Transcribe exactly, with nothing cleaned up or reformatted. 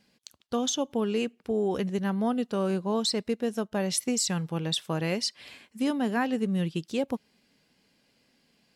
τόσο πολύ που ενδυναμώνει το εγώ σε επίπεδο παραισθήσεων πολλές φορές, δύο μεγάλοι δημιουργικοί από